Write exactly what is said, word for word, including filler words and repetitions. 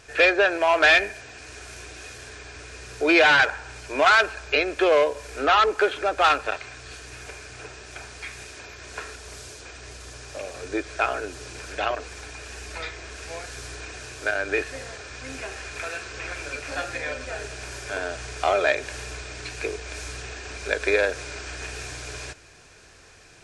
present moment we are merged into non-Krishna consciousness. Oh, this sound down. No, this. Uh, all right. Let here.